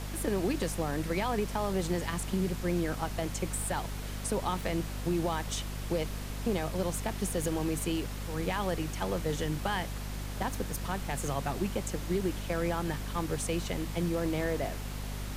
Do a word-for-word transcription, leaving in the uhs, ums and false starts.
Listen, we just learned reality television is asking you to bring your authentic self. So often we watch with, you know, a little skepticism when we see reality television, but that's what this podcast is all about. We get to really carry on that conversation and your narrative.